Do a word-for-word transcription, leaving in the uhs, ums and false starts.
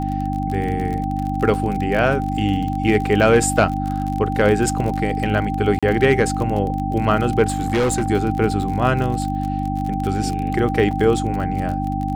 de profundidad y, y de qué lado está, porque a veces como que en la mitología griega es como humanos versus dioses, dioses versus humanos, entonces sí. Creo que ahí veo su humanidad.